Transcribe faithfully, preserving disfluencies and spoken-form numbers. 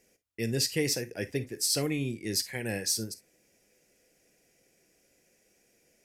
in this case, I, I think that Sony is kind of, since